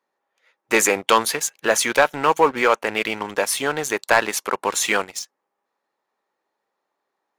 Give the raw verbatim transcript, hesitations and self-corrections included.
Desde entonces, la ciudad no volvió a tener inundaciones de tales proporciones.